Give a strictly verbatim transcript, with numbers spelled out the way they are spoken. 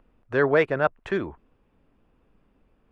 They're waking up too.